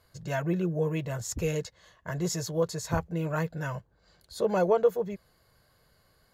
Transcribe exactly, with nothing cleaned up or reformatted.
They are really worried and scared, and this is what is happening right now. So my wonderful people,